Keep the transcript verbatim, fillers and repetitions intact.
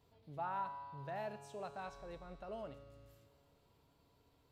va verso la tasca dei pantaloni.